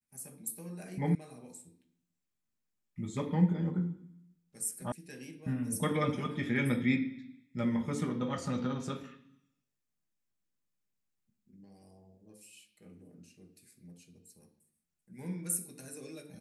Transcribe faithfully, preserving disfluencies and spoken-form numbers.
حسب مستوى اللعيب في ممكن. الملعب اقصد. بالظبط، ممكن، ايوه كده. بس كان في تغيير بقى مم. الناس وكارلو كلها انشيلوتي في ريال مدريد لما خسر قدام ارسنال ثلاثة صفر. ما اعرفش كارلو انشيلوتي في الماتش ده بصراحة. المهم بس كنت عايز اقول لك